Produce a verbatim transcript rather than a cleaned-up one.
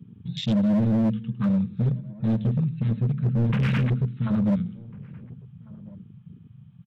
Şehirlerin tutuklanması, hareketin siyasete katılması için vakıf sağladı mı?